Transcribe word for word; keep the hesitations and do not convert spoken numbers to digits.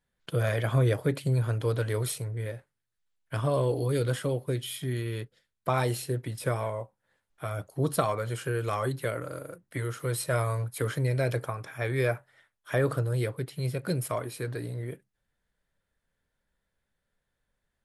对，然后也会听很多的流行乐。然后我有的时候会去扒一些比较呃古早的，就是老一点儿的，比如说像九十年代的港台乐啊，还有可能也会听一些更早一些的音乐。